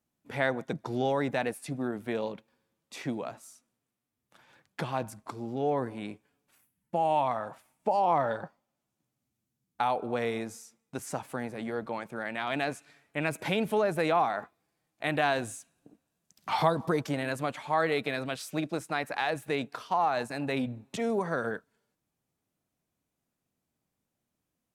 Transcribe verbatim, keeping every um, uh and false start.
paired with the glory that is to be revealed to us. God's glory far, far outweighs the sufferings that you're going through right now. And as and as painful as they are, and as heartbreaking and as much heartache and as much sleepless nights as they cause, and they do hurt,